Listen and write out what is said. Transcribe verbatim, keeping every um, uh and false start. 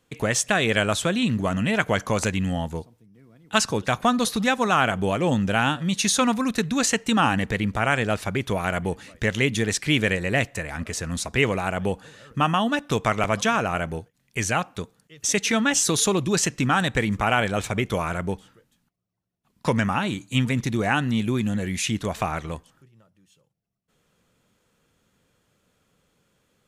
E questa era la sua lingua, non era qualcosa di nuovo. Ascolta, quando studiavo l'arabo a Londra, mi ci sono volute due settimane per imparare l'alfabeto arabo, per leggere e scrivere le lettere, anche se non sapevo l'arabo. Ma Maometto parlava già l'arabo. Esatto. Se ci ho messo solo due settimane per imparare l'alfabeto arabo, come mai in ventidue anni lui non è riuscito a farlo?